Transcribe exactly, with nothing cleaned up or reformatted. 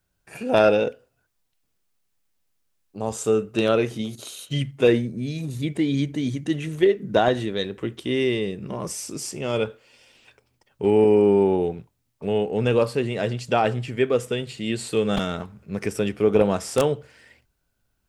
Cara, nossa, tem hora que irrita, e irrita, irrita, irrita de verdade, velho. Porque, nossa senhora, o, o, o negócio a gente, a gente dá, a gente vê bastante isso na, na questão de programação.